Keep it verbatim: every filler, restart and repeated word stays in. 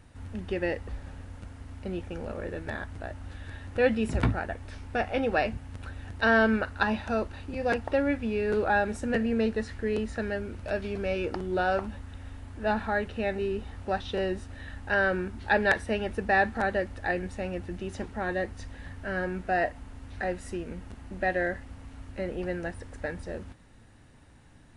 give it anything lower than that, but they're a decent product. But anyway, um, I hope you liked the review. Um, some of you may disagree, some of, of you may love the Hard Candy blushes. Um, I'm not saying it's a bad product, I'm saying it's a decent product, um, but I've seen better and even less expensive